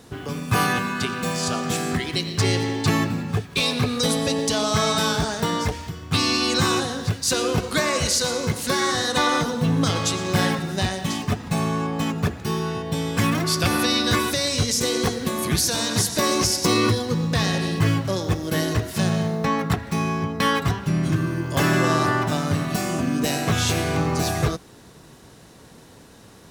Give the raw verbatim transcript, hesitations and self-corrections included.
Such predictivity in those big dull eyes, beeline, so grey, so flat, on marching like that, stuffing our face in through cyberspace till we're batty, old and fat. Who or what are you that shields us from?